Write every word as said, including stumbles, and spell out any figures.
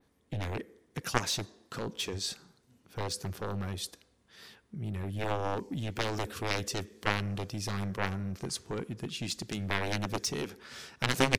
you know, a clash of cultures, first and foremost. You know, you you build a creative brand, a design brand that's that's used to being very innovative, and I think the